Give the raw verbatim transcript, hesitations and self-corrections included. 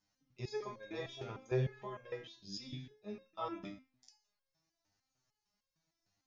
is a combination of their four names Ziv and Andy.